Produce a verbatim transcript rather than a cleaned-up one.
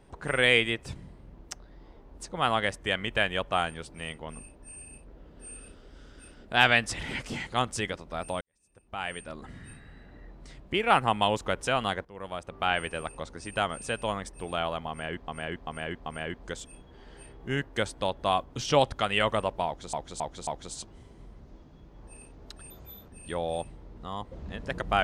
Upgradeit. Itse kun mä en oikeesti tiedä miten jotain just niinkun Avengeriakin kantsii katsotaan ja oikeesti sitten päivitellä. Piranhan mä uskon, että se on aika turvallista päivitellä, koska sitä me, se todennäköisesti tulee olemaan meidän, y meidän, y meidän, y meidän ykkös, ykkös tota, shotgun joka tapauksessa. tapauksessa. Joo, no, en ehkä päivitellä.